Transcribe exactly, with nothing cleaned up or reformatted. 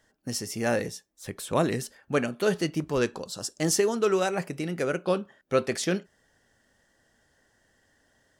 necesidades sexuales, bueno, todo este tipo de cosas. En segundo lugar, las que tienen que ver con protección.